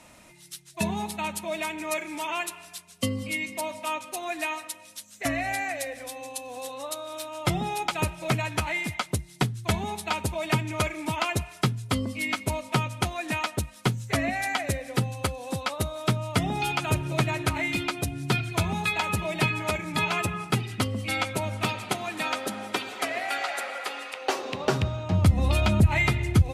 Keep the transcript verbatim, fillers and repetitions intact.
Coca-Cola normal y Coca-Cola cero. Coca-Cola light, Coca-Cola normal y Coca-Cola cero. Coca-Cola light, Coca-Cola normal y Coca-Cola cero.